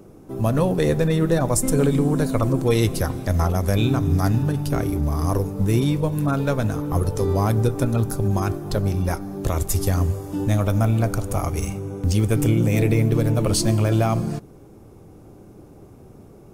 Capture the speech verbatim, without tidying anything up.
മനോവേദനയുടെ അവസ്ഥകളിലൂടെ കടന്നു പോയേക്കാം. എന്നാൽ അതെല്ലാം നന്മയ്ക്കായി മാറും. ദൈവം നല്ലവനാ. അവിടുത്തെ വാഗ്ദത്തങ്ങൾക്ക് മാറ്റമില്ല. പ്രാർത്ഥിക്കാം. ഞങ്ങളുടെ നല്ല കർത്താവേ, ജീവിതത്തിൽ നേരിടേണ്ടി വരുന്ന പ്രശ്നങ്ങളെല്ലാം